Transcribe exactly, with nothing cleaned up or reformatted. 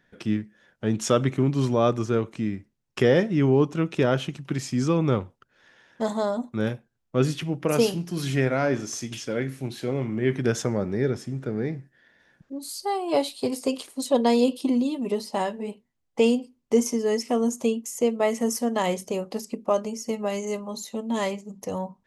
Que a gente sabe que um dos lados é o que quer e o outro é o que acha que precisa ou não, Aham. né? Mas e tipo, para Sim. assuntos gerais, assim, será que funciona meio que dessa maneira, assim, também? Não sei, acho que eles têm que funcionar em equilíbrio, sabe? Tem decisões que elas têm que ser mais racionais, tem outras que podem ser mais emocionais, então.